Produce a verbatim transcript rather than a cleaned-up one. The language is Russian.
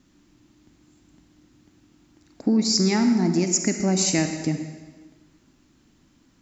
кусь ням на детской площадке